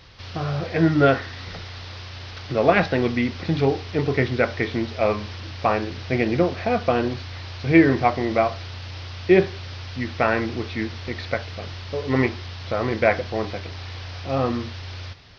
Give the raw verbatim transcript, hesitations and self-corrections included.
Uh, and then the the last thing would be potential implications, applications of findings. Again, you don't have findings, so here you're talking about if you find what you expect to find. So let me sorry, let me back up for one second. Um,